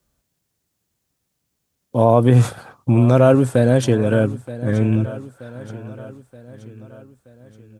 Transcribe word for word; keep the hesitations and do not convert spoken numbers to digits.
Abi bunlar harbi fena şeyler abi. Yani